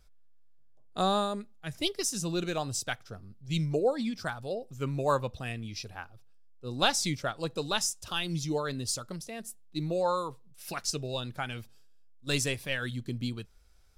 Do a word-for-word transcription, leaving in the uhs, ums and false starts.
Um, I think this is a little bit on the spectrum. The more you travel, the more of a plan you should have. The less you travel, like the less times you are in this circumstance, the more flexible and kind of laissez-faire you can be with.